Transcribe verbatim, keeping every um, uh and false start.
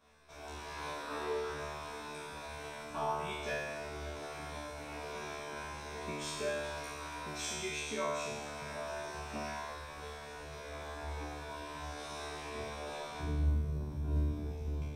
I trzydzieści osiem.